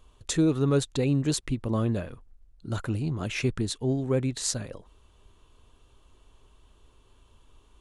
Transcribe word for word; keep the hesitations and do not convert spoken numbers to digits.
Two of the most dangerous people I know. Luckily, my ship is all ready to sail.